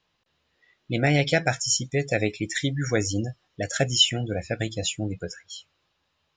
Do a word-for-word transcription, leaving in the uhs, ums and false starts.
Les Mayacas participaient avec les tribus voisines la tradition de la fabrication des poteries.